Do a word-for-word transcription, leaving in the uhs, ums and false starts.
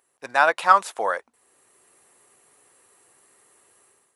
then that accounts for it.